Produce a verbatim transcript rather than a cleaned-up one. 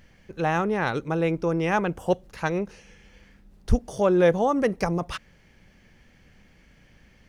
แล้วเนี่ยมะเร็งตัวนี้มันพบทั้งทุกคนเลยเพราะว่ามันเป็นกรรมพันธุ์